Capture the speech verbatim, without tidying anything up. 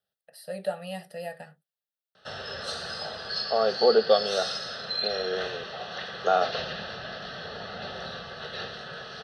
Soy tu amiga, estoy acá. Ay, pobre tu amiga. Eh, nada.